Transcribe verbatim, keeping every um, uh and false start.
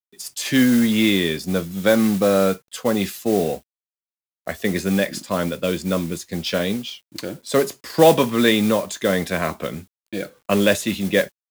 it's two years, November twenty-fourth, I think is the next time that those numbers can change. Okay. So it's probably not going to happen yeah. unless he can get